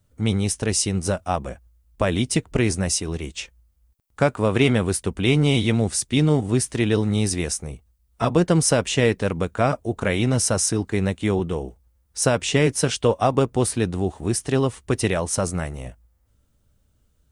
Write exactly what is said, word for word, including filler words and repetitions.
министра Синдзо Абе, политик произносил речь. Как во время выступления ему в спину выстрелил неизвестный. Об этом сообщает эр бэ ка Украина со ссылкой на Кьюдоу. Сообщается, что Абе после двух выстрелов потерял сознание.